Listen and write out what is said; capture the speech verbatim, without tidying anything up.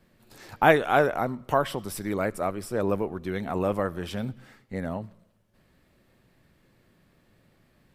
I, I, I'm partial to City Lights, obviously. I love what we're doing. I love our vision, you know.